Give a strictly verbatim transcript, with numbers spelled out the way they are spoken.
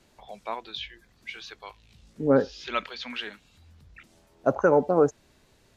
Rempart dessus, je sais pas. Ouais. C'est l'impression que j'ai. Après Rempart aussi,